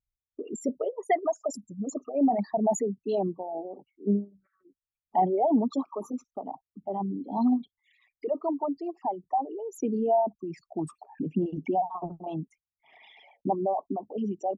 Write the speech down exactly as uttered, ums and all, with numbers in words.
Pues, se pueden hacer más cositas, ¿no? Se puede manejar más el tiempo. Mm, en realidad hay muchas cosas para, para mirar. Creo que un punto infaltable sería, pues, Cusco, definitivamente. No, no, no puedes visitar